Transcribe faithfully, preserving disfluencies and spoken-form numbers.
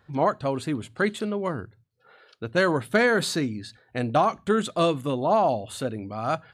Mark told us he was preaching the word. That there were Pharisees and doctors of the law sitting by,